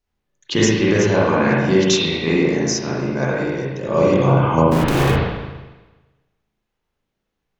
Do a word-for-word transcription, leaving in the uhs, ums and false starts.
کسی که بتواند یک چهره انسانی برای ادعای آنها بوده